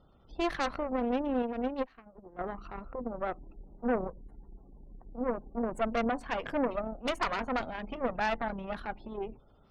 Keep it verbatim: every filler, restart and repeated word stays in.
พี่คะคือมันไม่มีมันไม่มีทางอื่นแล้วหรอคะคือหนูแบบหนูหนูหนูจำเป็นต้องใช้คือหนูยังไม่สามารถสมัครงานที่อื่นได้ตอนนี้อะค่ะพี่